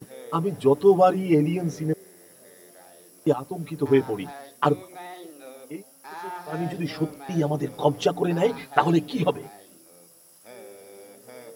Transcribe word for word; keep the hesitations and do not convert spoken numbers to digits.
আমি যতবারই alien cinema আতঙ্কিত হয়ে পড়ি। আর এই প্রাণী যদি সত্যিই আমাদের কবজা করে নেয় তাহলে কি হবে?